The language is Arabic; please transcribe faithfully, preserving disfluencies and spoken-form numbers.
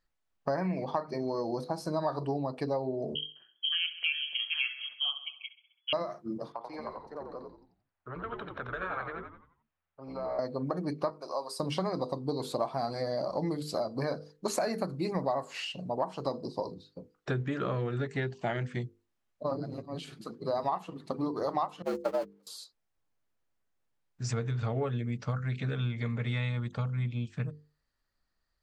فاهم، وحد و- وتحس انها مخدومه كده و... لا لا، خطيره خطيره بجد. طب انت كنت بتتبلها على كده؟ الجمبري بيتبل اه، بس مش انا اللي بتبله الصراحه يعني. امي بس بها- بص، اي تتبيل ما بعرفش ما بعرفش اتبل خالص. تتبيل اه، ولذلك هي بتتعمل فيه. اه يعني مش في التتبيل، ما اعرفش بيتبلوا بايه، ما اعرفش غير الزبادي بس. الزبادي هو اللي بيطري كده الجمبرية، بيطري الفراخ.